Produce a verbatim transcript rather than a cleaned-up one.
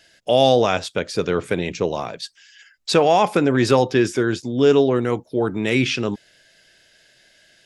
all aspects of their financial lives. So often the result is there's little or no coordination